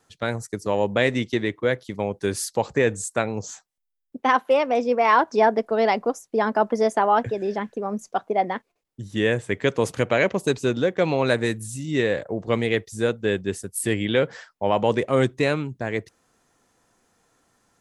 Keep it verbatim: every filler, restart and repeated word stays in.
Je pense que tu vas avoir bien des Québécois qui vont te supporter à distance. Parfait, ben, j'ai bien hâte. J'ai hâte de courir la course, puis encore plus de savoir qu'il y a des gens qui vont me supporter là-dedans. Yes, écoute, on se préparait pour cet épisode-là. Comme on l'avait dit euh, au premier épisode de, de cette série-là, on va aborder un thème par épisode.